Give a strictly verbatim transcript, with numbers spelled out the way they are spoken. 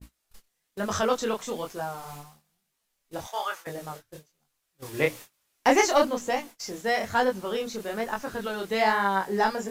למחלות שלא קשורות לחורף ולמערכת הנשימה. מעולה. אז יש עוד נושא, שזה אחד הדברים שבאמת אף אחד לא יודע למה זה